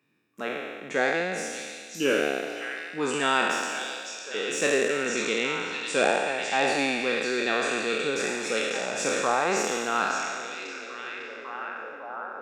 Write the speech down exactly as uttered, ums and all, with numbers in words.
like dragons. Yeah. Was not. It said it in the beginning. So as we went through and that was revealed to us, it was like a surprise and not.